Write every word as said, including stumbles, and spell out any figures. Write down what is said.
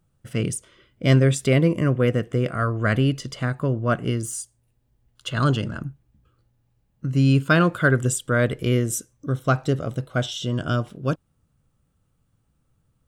face, and they're standing in a way that they are ready to tackle what is challenging them. The final card of the spread is reflective of the question of what